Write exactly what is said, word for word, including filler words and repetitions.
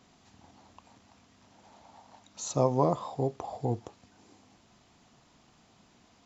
сова хоп хоп